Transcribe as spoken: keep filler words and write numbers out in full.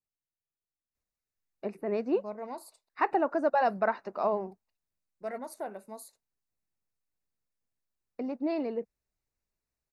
السنة دي. بره مصر. حتى لو كذا بلد براحتك، اه. بره مصر ولا في مصر؟ الاتنين اللي